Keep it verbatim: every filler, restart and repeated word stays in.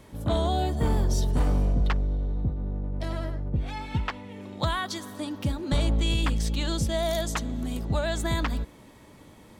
for this fate. Why'd you think I made the excuses to make words land like